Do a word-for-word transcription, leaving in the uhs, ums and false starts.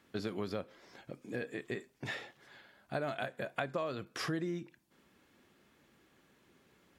Because it was a, it, it, I don't, I, I thought it was a pretty